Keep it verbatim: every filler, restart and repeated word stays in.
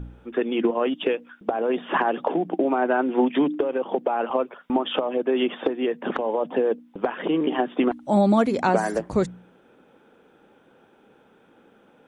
نیروهایی که برای سرکوب اومدن وجود داره. خب به هر حال ما شاهد یک سری اتفاقات وخیمی هستیم. آماری از بله.